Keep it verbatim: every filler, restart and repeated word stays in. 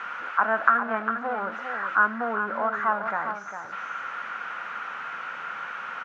ar yr angen i fod am mwy o uchelgais.